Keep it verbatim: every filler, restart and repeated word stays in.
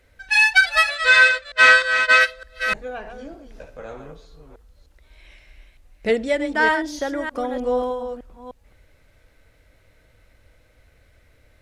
Pel bien d'Ange au Congo.